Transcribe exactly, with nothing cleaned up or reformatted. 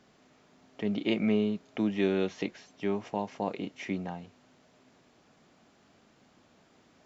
twenty eight May two zero zero six zero four four eight three nine